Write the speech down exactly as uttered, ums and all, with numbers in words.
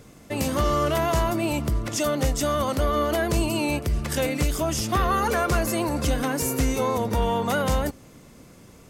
ریحانمی جان جانانمی خیلی خوشحالم از این که هستی و با من